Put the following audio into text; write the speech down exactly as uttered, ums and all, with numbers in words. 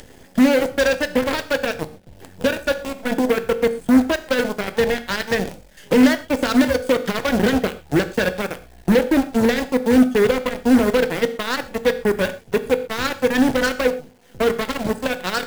कि ये इस तरह से दिमाग बचा था। दरअसल टी ट्वेंटी वर्ल्ड कप के सुपर ट्वेल्व मुकाबले में आयरलैंड इंग्लैंड के सामने एक सौ अट्ठावन रन का लक्ष्य रखा था, लेकिन इंग्लैंड की टीम चौदह पॉइंट तीन ओवर में पांच विकेट खोकर एक सौ पांच रन ही बना पाई और वहां मूसलाधार